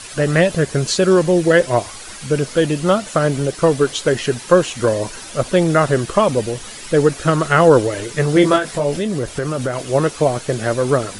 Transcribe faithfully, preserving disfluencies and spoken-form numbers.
They met a considerable way off, but if they did not find in the coverts they should first draw, a thing not improbable, they would come our way, and we might fall in with them about one o'clock and have a run.